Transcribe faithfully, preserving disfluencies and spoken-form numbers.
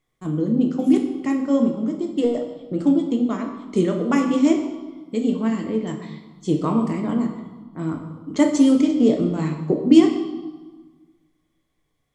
làm lớn mình không biết căn cơ, mình không biết tiết kiệm, mình không biết tính toán thì nó cũng bay đi hết. Thế thì Hoa ở đây là chỉ có một cái đó là uh, chắt chiu tiết kiệm và cũng biết